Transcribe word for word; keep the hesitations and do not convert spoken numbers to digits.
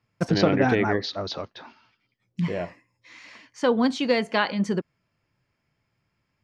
episode of that, and I was, I was hooked. Yeah. So once you guys got into the